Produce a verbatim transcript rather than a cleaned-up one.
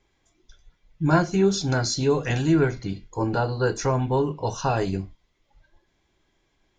Matthews nació en Liberty, Condado de Trumbull, Ohio.